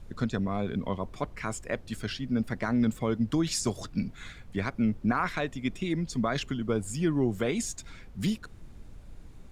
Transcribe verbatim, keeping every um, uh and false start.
Ihr könnt ja mal in eurer Podcast-App die verschiedenen vergangenen Folgen durchsuchten. Wir hatten nachhaltige Themen, zum Beispiel über Zero Waste. Wie